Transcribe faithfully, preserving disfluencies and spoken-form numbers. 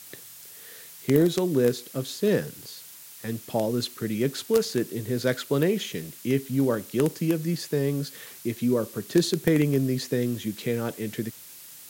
Here's a list of sins, and Paul is pretty explicit in his explanation. If you are guilty of these things, if you are participating in these things, you cannot enter the